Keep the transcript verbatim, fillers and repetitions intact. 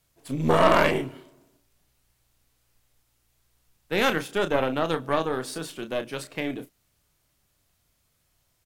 It's mine. They understood that another brother or sister that just came to